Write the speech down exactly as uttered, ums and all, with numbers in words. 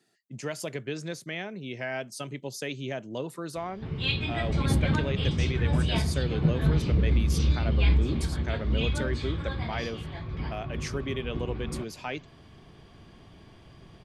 dressed like a businessman. He had, some people say he had loafers on. Uh, we speculate that maybe they weren't necessarily loafers, but maybe some kind of a boot, some kind of a military boot that might have uh, attributed a little bit to his height.